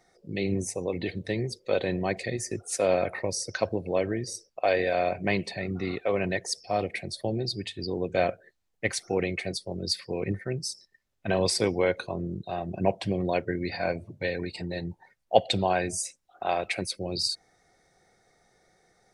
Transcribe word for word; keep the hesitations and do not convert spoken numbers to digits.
means a lot of different things, but in my case, it's uh, across a couple of libraries. I uh, maintain the O N N X part of Transformers, which is all about exporting Transformers for inference. And I also work on um, an Optimum library we have where we can then optimize uh, Transformers